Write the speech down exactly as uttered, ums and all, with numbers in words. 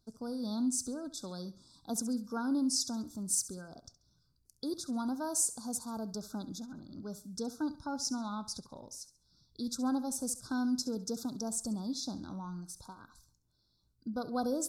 physically and spiritually as we've grown in strength and spirit. Each one of us has had a different journey with different personal obstacles. Each one of us has come to a different destination along this path. But what is